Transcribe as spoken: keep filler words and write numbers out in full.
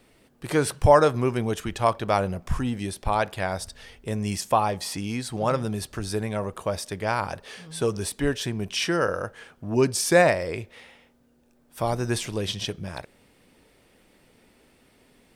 Because part of moving, which we talked about in a previous podcast, in these five C's, one of them is presenting our request to God. Mm-hmm. So the spiritually mature would say, Father, this relationship matters.